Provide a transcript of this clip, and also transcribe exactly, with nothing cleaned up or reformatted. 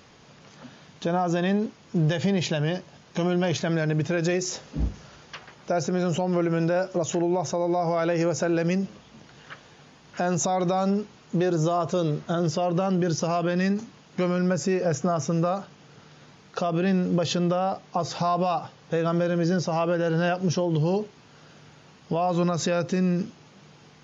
Cenazenin defin işlemi, gömülme işlemlerini bitireceğiz. Dersimizin son bölümünde Resulullah sallallahu aleyhi ve sellemin Ensardan bir zatın, Ensardan bir sahabenin gömülmesi esnasında kabrin başında ashaba, Peygamberimizin sahabelerine yapmış olduğu vaaz-ı nasihatin